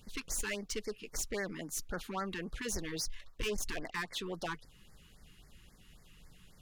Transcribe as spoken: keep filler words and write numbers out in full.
scientific experiments performed on prisoners based on actual documents.